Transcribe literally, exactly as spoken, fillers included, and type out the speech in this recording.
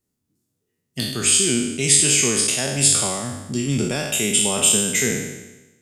In pursuit, Ace destroys Cadby's car, leaving the Batcave lodged in a tree.